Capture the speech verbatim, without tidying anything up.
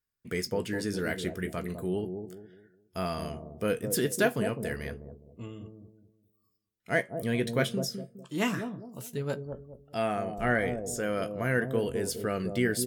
baseball jerseys are actually pretty fucking cool. Um, but it's it's definitely up there, man. Mm. All right, you want to get to questions? Yeah, let's do it. Um, all right, so uh, my article is from Dear